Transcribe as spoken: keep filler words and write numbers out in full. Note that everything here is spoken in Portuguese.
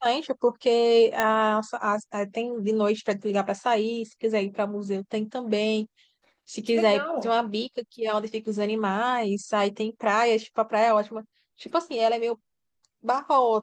importante porque a, a- a- tem de noite para te ligar para sair, se quiser ir para museu, tem também. Se Que quiser, tem legal. uma bica que é onde ficam os animais, aí tem praia, tipo, a praia é ótima. Tipo assim, ela é meio barroca,